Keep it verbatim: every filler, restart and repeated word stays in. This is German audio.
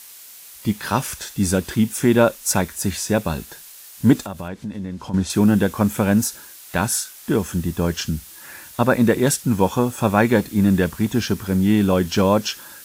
Die Kraft dieser Triebfeder zeigt sich sehr bald. Mitarbeiten in den Kommissionen der Konferenz, das dürfen die Deutschen. Aber in der ersten Woche verweigert ihnen der britische Premier Lloyd George